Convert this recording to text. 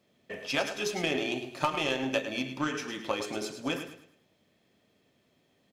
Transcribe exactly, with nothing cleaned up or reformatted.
just as many come in that need bridge replacements with